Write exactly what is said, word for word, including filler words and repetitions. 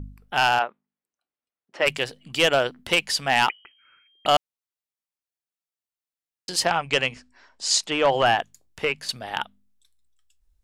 uh, take a get a Pix map. Of, this is how I'm going to steal that Pix map.